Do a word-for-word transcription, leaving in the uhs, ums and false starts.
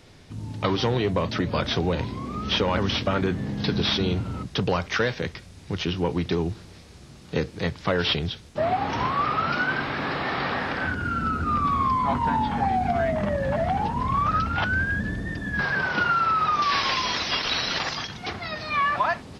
I was only about three blocks away, so I responded to the scene to block traffic, which is what we do at, at fire scenes. Outside's twenty-three. What?